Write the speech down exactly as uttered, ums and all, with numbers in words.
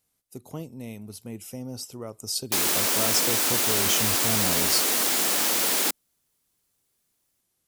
The quaint name was made famous throughout the city by Glasgow corporation families.